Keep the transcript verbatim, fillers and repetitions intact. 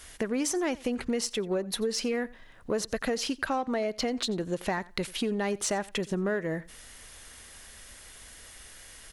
The reason I think Mister Woods was here was because he called my attention to the fact a few nights after the murder